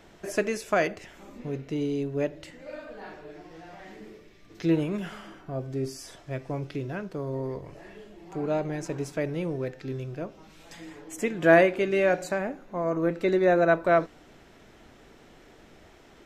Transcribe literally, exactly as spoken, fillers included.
Satisfied with the wet cleaning of this vacuum cleaner, तो पूरा मैं सेटिस्फाइड नहीं हूँ वेट क्लीनिंग का। स्टिल ड्राई के लिए अच्छा है और वेट के लिए भी अगर आपका